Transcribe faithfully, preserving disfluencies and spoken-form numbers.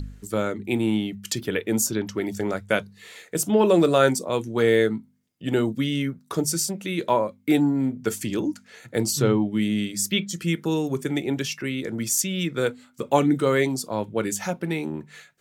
um, any particular incident or anything like that. It's more along the lines of where, you know, we consistently are in the field. And so mm. we speak to people within the industry and we see the, the ongoings of what is happening.